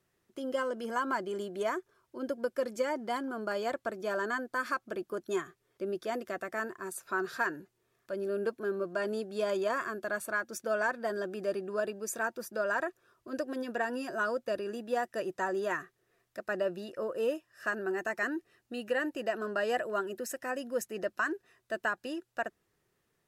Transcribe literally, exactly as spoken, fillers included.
tinggal lebih lama di Libya untuk bekerja dan membayar perjalanan tahap berikutnya. Demikian dikatakan Asfan Khan. Penyelundup membebani biaya antara seratus dolar dan lebih dari dua ribu seratus dolar untuk menyeberangi laut dari Libya ke Italia. Kepada V O A, Khan mengatakan migran tidak membayar uang itu sekaligus di depan, tetapi per